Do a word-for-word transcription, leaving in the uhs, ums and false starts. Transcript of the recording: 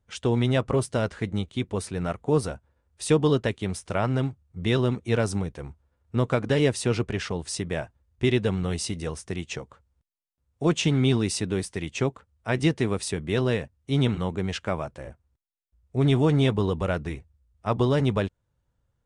что у меня просто отходники после наркоза, все было таким странным, белым и размытым, но когда я все же пришел в себя, передо мной сидел старичок. Очень милый седой старичок, одетый во все белое и немного мешковатое. У него не было бороды, а была небольшая